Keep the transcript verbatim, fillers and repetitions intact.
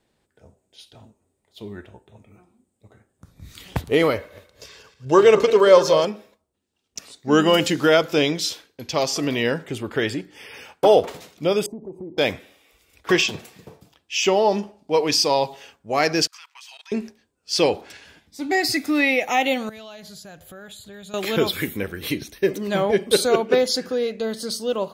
Don't. Just don't. That's what we were told. Don't do it. Okay. Anyway, we're going to put the rails on. We're going to grab things and toss them in the air because we're crazy. Oh, another super sweet thing. Christian, show them what we saw, why this clip was holding. So, so basically, I didn't realize this at first. There's a little... Because we've never used it. No. So basically, there's this little